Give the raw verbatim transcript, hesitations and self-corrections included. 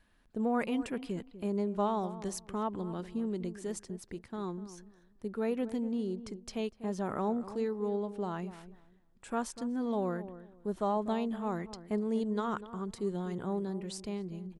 The more intricate and involved this problem of human existence becomes, the greater the need to take as our own clear rule of life, trust in the Lord with all thine heart, and lean not unto thine own understanding.